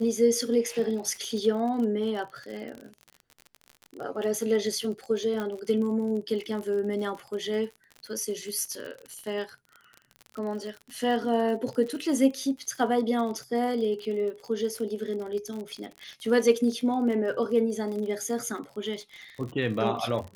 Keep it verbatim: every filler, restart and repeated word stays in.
Misé sur l'expérience client, mais après, heu, bah, voilà, c'est de la gestion de projet, hein, donc dès le moment où quelqu'un veut mener un projet, toi, c'est juste, heu, faire comment dire? Faire, heu, pour que toutes les équipes travaillent bien entre elles et que le projet soit livré dans les temps au final. Tu vois, techniquement, même, heu, organiser un anniversaire, c'est un projet. OK, bah, donc alors